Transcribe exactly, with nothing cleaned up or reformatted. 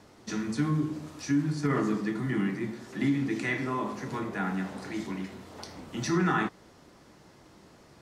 Two, two-thirds of the community live in the capital of Tripolitania, Tripoli. In Cyrenaica,